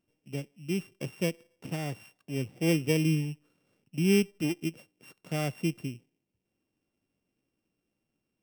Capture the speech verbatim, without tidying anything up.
that this asset class will hold value due to its scarcity.